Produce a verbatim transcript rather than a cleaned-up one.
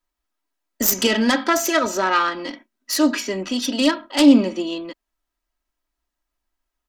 Zegren aṭas iɣeẓṛan, sugten tikli ayen din.